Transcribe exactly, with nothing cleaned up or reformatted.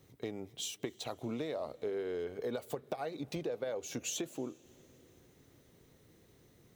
en spektakulær, øh, eller for dig i dit erhverv succesfuld